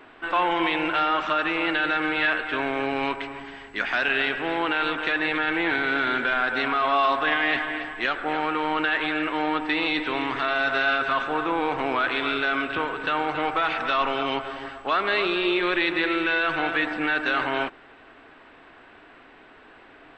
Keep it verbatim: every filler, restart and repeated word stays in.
قوم آخرين لم يأتوك يحرفون الكلم من بعد مواضعه يقولون إن أوتيتم هذا فخذوه وإن لم تؤتوه فاحذروا ومن يرد الله فتنته